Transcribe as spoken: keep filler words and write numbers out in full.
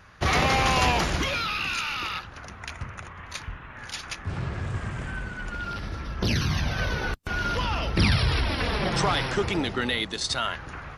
Try cooking the grenade this time.